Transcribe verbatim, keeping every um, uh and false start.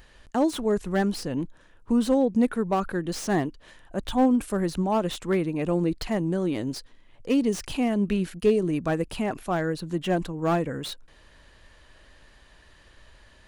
Ellsworth Remsen, whose old Knickerbocker descent atoned for his modest rating at only ten millions, ate his canned beef gaily by the campfires of the Gentle Riders.